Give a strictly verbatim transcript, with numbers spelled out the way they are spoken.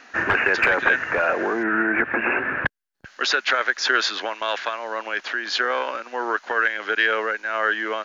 Merced traffic, uh, where's your position? Merced traffic, Cirrus is one mile final, runway three zero, and we're recording a video right now. Are you on?